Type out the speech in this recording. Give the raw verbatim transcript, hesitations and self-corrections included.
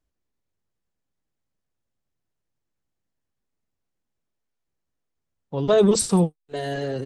والله بص، هو